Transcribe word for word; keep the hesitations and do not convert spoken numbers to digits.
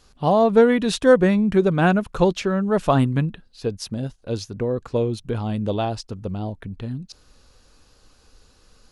"All very disturbing to the man of culture and refinement," said Smith, as the door closed behind the last of the malcontents.